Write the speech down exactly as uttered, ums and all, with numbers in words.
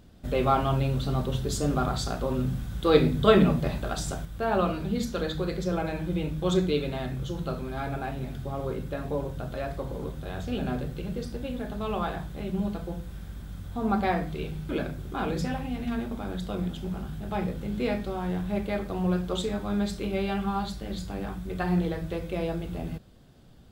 Ei vaan ole niin sanotusti sen varassa, että on toiminut tehtävässä. Täällä on historiassa kuitenkin sellainen hyvin positiivinen suhtautuminen aina näihin, että kun haluaa itseään kouluttaa tai jatkokouluttaa. Sille näytettiin heti sitten vihreätä valoa ja ei muuta kuin homma käyntiin. Kyllä mä olin siellä heidän ihan jokapäiväisessä toiminnassa mukana ja vaihdettiin tietoa ja he kertoi mulle tosi avoimesti heidän haasteista ja mitä he niille tekee ja miten he